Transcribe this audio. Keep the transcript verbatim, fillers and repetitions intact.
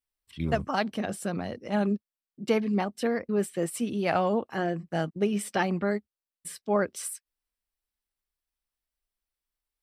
yeah. the podcast summit. And David Meltzer was the C E O of the Lee Steinberg Sports